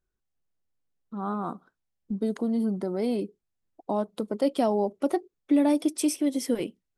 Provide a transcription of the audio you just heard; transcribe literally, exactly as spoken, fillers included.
हाँ, बिल्कुल नहीं सुनते भाई। और तो पता है क्या हुआ, पता है लड़ाई किस चीज की वजह से हुई?